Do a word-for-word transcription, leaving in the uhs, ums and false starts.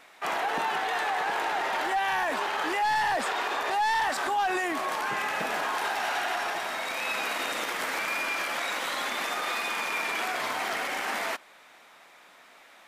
Yes! Yes! Yes! Go on, Luke!